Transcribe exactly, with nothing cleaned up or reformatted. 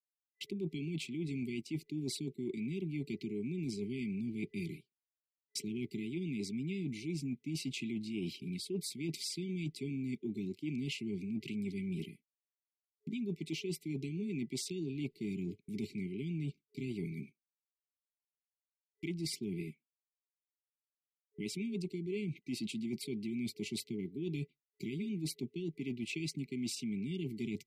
чтобы помочь людям войти в ту высокую энергию, которую мы называем новой эрой. Словак района изменяют жизнь тысячи людей и несут свет в самые темные уголки нашего внутреннего мира. Книгу «Путешествие домой» написал Ли Кэрролл, вдохновленный Крайоном. Предисловие. восьмого декабря тысяча девятьсот девяносто шестого года Крайон выступал перед участниками семинара в городке